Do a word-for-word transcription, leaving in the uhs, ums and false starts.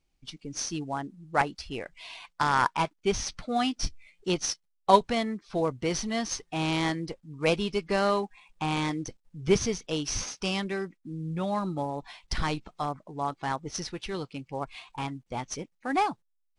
You can see one right here. Uh, at this point, it's open for business and ready to go, and this is a standard normal type of log file. This is what you're looking for, and that's it for now.